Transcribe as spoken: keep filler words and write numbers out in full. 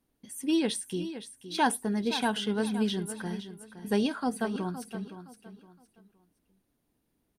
Свияжский, часто навещавший Воздвиженское, заехал за Вронским.